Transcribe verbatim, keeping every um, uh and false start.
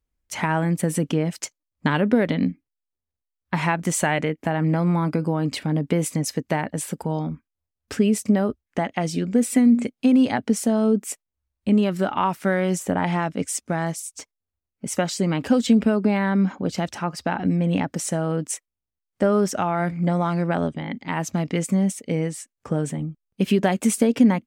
talents as a gift, not a burden, I have decided that I'm no longer going to run a business with that as the goal. Please note that as you listen to any episodes, any of the offers that I have expressed, especially my coaching program, which I've talked about in many episodes, those are no longer relevant as my business is closing. If you'd like to stay connected